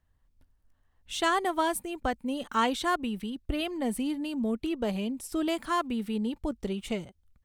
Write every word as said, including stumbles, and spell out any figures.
શાનવાઝની પત્ની આયશા બીવી પ્રેમ નઝીરની મોટી બહેન સુલેખા બીવીની પુત્રી છે.